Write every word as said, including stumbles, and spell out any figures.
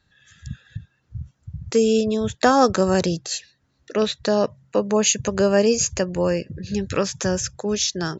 Ты не устала говорить? Просто побольше поговорить с тобой. Мне просто скучно.